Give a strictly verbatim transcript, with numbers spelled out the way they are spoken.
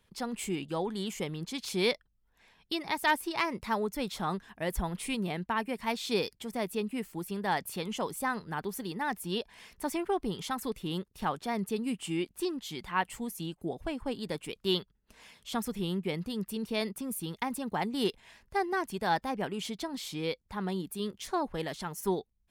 争取游离选民支持。因 S R C 案贪污罪成而从去年八月开始就在监狱服刑的前首相拿督斯里纳吉，早前入禀上诉庭，挑战监狱局禁止他出席国会会议的决定。上诉庭原定今天进行案件管理，但纳吉的代表律师证实，他们已经撤回了上诉。